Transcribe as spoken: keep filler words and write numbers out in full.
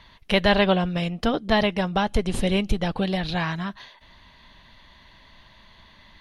Che dal regolamento, dare gambate differenti da quelle a rana